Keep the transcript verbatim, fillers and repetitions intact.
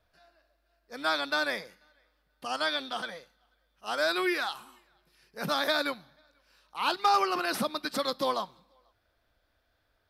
എന്നാ കണ്ടാനേ? തല കണ്ടാനേ. ഹല്ലേലൂയ. ഏതായാലും ആത്മാവുള്ളവനെ സംബന്ധിച്ചിടത്തോളം